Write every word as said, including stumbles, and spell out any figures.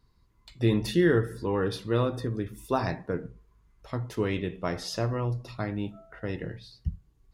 The interior floor is relatively flat but punctuated by several tiny craters.